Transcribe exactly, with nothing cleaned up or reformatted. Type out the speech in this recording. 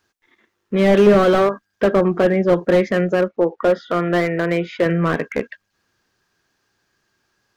Nearly all of the company's operations are focused on the Indonesian market.